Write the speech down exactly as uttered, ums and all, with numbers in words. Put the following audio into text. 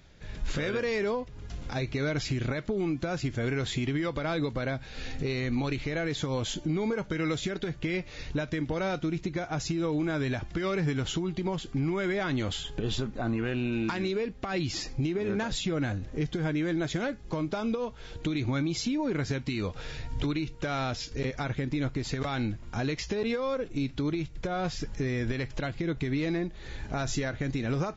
Febrero, hay que ver si repunta, si febrero sirvió para algo, para eh, morigerar esos números, pero lo cierto es que la temporada turística ha sido una de las peores de los últimos nueve años. Pero eso a nivel... A nivel país, nivel pero... nacional. Esto es a nivel nacional, contando turismo emisivo y receptivo. Turistas eh, argentinos que se van al exterior y turistas eh, del extranjero que vienen hacia Argentina. Los datos